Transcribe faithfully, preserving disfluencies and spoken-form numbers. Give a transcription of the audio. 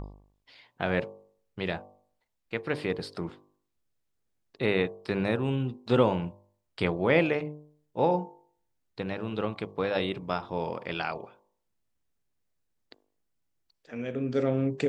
A ver, mira, ¿qué prefieres tú? Eh, ¿tener un dron que huele o tener un dron que pueda ir bajo el agua? Tener un dron que